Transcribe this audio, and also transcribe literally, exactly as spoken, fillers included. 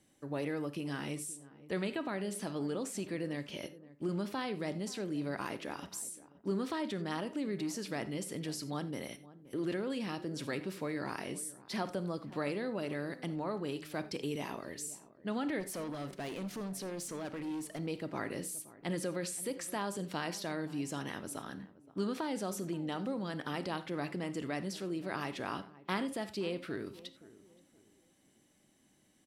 whiter looking eyes. Their makeup artists have a little secret in their kit, Lumify Redness Reliever Eye Drops. Lumify dramatically reduces redness in just one minute. It literally happens right before your eyes to help them look brighter, whiter, and more awake for up to eight hours. No wonder it's so loved by influencers, celebrities, and makeup artists, and has over six thousand five-star reviews on Amazon. Lumify is also the number one eye doctor recommended redness reliever eye drop, and it's F D A approved.